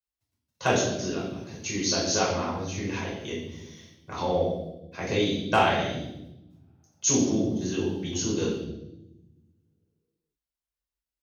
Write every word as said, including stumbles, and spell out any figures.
探索自然嘛，可能去山上啊，或者去海边，然后还可以带住户，就是民宿的